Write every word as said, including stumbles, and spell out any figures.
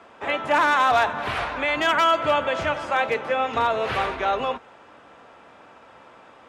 حتاوة من عقب شخصك تمر بالقلب